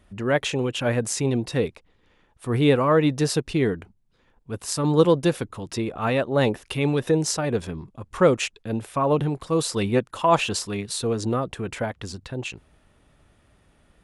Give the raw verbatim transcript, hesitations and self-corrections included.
direction which I had seen him take, for he had already disappeared. With some little difficulty, I at length came within sight of him, approached, and followed him closely yet cautiously so as not to attract his attention.